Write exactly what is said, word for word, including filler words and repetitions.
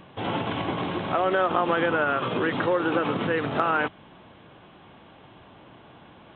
I don't know how am I gonna record this at the same time.